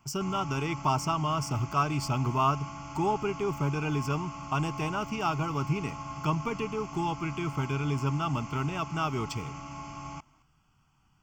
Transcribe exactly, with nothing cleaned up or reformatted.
શાસનના દરેક પાસામાં સહકારી સંઘવાદ, કોઓપરેટિવ ફેડરલિઝમ અને તેનાથી આગળ વધીને કમ્પિટિટિવ કોઓપરેટિવ ફેડરલિઝમના મંત્રને અપનાવ્યો છે.